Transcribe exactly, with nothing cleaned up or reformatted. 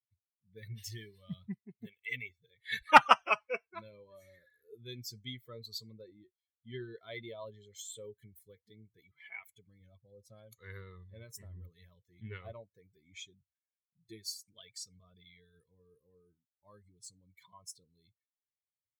than to uh, than anything. no, uh, than to be friends with someone that you, your ideologies are so conflicting that you have to bring it up all the time, um, and that's not really healthy. No. I don't think that you should dislike somebody or, or, or argue with someone constantly